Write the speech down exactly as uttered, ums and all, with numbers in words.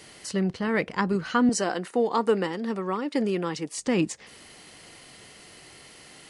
Muslim cleric Abu Hamza and four other men have arrived in the United States.